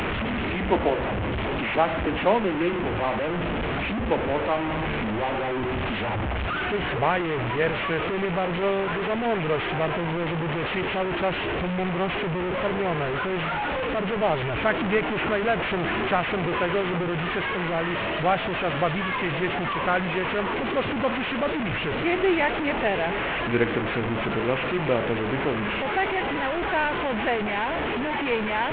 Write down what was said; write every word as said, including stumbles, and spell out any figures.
היפופוטם. Sagt Bezogen Lingowabem, hipopotam łamał żabę. Tych bajek, wierszy, to jest bardzo duża mądrość. Warto, żeby dzieci cały czas tą mądrością były karmione i to jest bardzo ważne. Taki wiek jest najlepszym czasem do tego, żeby rodzice spędzali właśnie czas, bawili się z dziećmi, czytali dzieciom, po prostu dobrze się bawili wszyscy. Kiedy, jak nie teraz. Dyrektor Księżniczej Podlaskiej Beata Żołdykowicz. To tak jak nauka chodzenia, mówienia,